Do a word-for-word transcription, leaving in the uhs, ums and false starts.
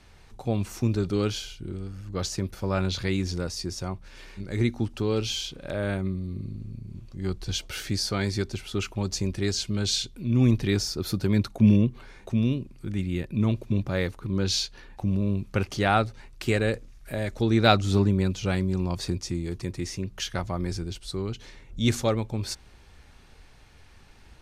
Como fundadores, gosto sempre de falar nas raízes da associação, agricultores um, e outras profissões e outras pessoas com outros interesses, mas num interesse absolutamente comum, comum, eu diria, não comum para a época, mas comum partilhado, que era a qualidade dos alimentos já em mil novecentos e oitenta e cinco, que chegava à mesa das pessoas, e a forma como se